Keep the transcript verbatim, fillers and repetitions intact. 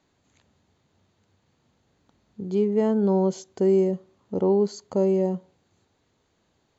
девяностые русская